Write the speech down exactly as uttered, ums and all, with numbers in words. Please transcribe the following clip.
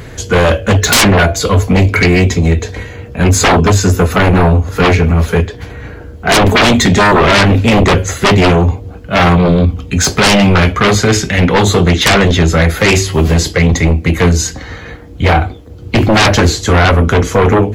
the a time lapse of me creating it, and so this is the final version of it. I'm going to do an in-depth video um, explaining my process and also the challenges I faced with this painting, because yeah, it matters to have a good photo.